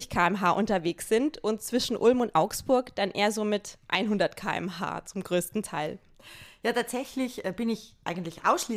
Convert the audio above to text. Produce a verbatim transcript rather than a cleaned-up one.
Kilometer pro Stunde unterwegs sind und zwischen Ulm und Augsburg dann eher so mit hundert Kilometer pro Stunde zum größten Teil. Ja, tatsächlich bin ich eigentlich ausschließlich